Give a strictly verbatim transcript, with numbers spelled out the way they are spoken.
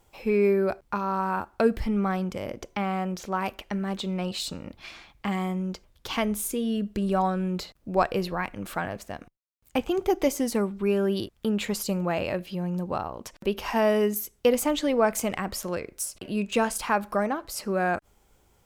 who are open-minded and like imagination and can see beyond what is right in front of them. I think that this is a really interesting way of viewing the world because it essentially works in absolutes. You just have grown-ups who are